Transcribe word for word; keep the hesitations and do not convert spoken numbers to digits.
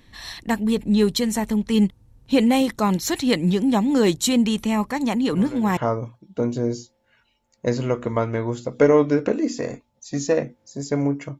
Đặc biệt, nhiều chuyên gia thông tin hiện nay còn xuất hiện những nhóm người chuyên đi theo các nhãn hiệu nước ngoài. Eso es lo que más me gusta, pero de peli sé, sí sé, sí sé mucho.